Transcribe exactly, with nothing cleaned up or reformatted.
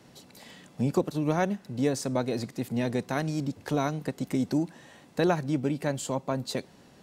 Mengikut pertuduhan, dia sebagai eksekutif niaga tani di Klang ketika itu telah diberikan suapan cek